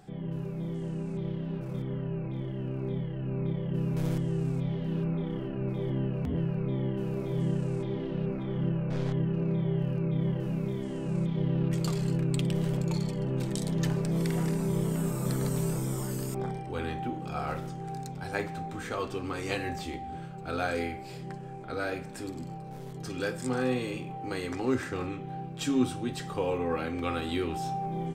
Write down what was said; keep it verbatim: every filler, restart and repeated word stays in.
When I do art, I like to push out all my energy. I like, I like to, to let my, my emotion choose which color I'm gonna use.